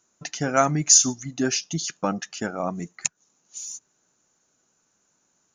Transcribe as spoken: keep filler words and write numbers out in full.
Keramik sowie der Stichbandkeramik.